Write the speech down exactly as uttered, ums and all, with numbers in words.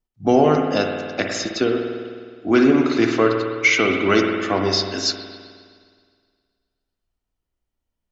Born at Exeter, William Clifford showed great promise as